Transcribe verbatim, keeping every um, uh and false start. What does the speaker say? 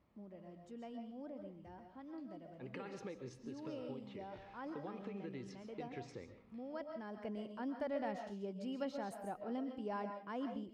ಮೂರರ ಜುಲೈ ಮೂರರಿಂದ ಹನ್ನೊಂದರವರೆಗೆ ಯುಎಇಯ ಅಲ್ ಐನ್ನಲ್ಲಿ ನಡೆದ ಮೂವತ್ನಾಲ್ಕನೇ ಅಂತಾರಾಷ್ಟ್ರೀಯ ಜೀವಶಾಸ್ತ್ರ ಒಲಿಂಪಿಯಾಡ್ ಐ ಬಿ